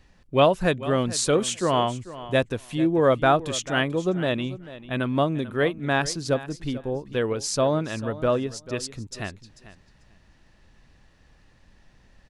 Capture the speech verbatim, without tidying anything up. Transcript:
Wealth had grown so strong that the few were about to strangle the many, and among the great masses of the people there was sullen and rebellious discontent.